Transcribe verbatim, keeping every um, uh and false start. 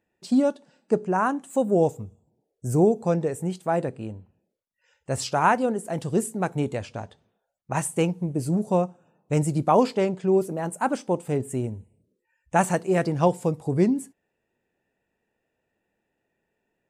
geplant, verworfen. So konnte es nicht weitergehen. Das Stadion ist ein Touristenmagnet der Stadt. Was denken Besucher, wenn sie die Baustellenklos im Ernst-Abbe-Sportfeld sehen? Das hat eher den Hauch von Provinz